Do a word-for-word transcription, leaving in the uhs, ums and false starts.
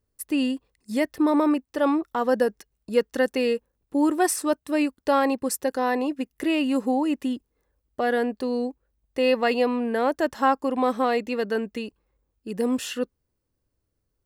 अस्ति यत् मम मित्रम् अवदत् यत्र ते पूर्वस्वत्वयुक्तानि पुस्तकानि विक्रेयुः इति, परन्तु ते वयं न तथा कुर्मः इति वदन्ति। इदं श्रुत्वा